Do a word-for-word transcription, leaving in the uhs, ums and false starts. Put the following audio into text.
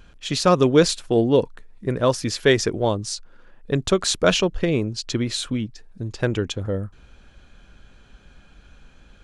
She saw the wistful look in Elsie's face at once, and took special pains to be sweet and tender to her.